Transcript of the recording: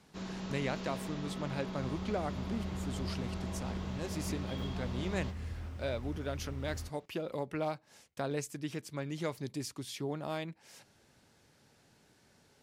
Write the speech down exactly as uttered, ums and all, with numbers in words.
Naja, dafür muss man halt mal Rücklagen bilden für so schlechte Zeiten. Ne? Sie sind ein Unternehmen, äh, wo du dann schon merkst, hoppla, hoppla, da lässt du dich jetzt mal nicht auf eine Diskussion ein.